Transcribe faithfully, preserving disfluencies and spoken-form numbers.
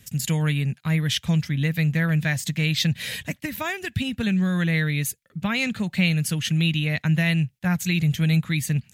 story in Irish Country Living, their investigation. Like, they found that people in rural areas buying cocaine on social media, and then that's leading to an increase in